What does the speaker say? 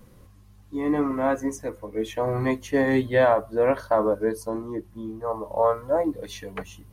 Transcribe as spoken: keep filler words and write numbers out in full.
یه نمونه از این سفارش‌ها اینه که یه ابزار خبررسانی بی‌نام آنلاین داشته باشید.